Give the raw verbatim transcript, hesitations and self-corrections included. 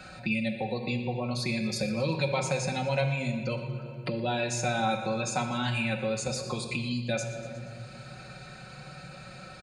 tiene poco tiempo conociéndose, luego que pasa ese enamoramiento, toda esa, toda esa magia, todas esas cosquillitas